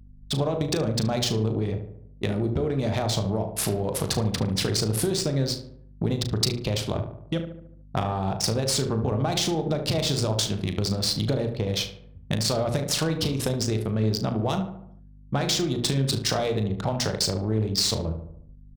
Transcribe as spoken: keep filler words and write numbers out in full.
So what I'd be doing to make sure that we're, you know, we're building our house on rock for, for twenty twenty-three. So the first thing is we need to protect cash flow. Yep. Uh, so that's super important. Make sure that cash is the oxygen for your business. You've got to have cash. And so I think three key things there for me is, number one, make sure your terms of trade and your contracts are really solid.